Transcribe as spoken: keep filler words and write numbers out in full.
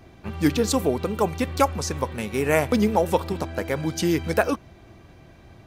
Dựa trên số vụ tấn công chết chóc mà sinh vật này gây ra với những mẫu vật thu thập tại Campuchia, người ta ước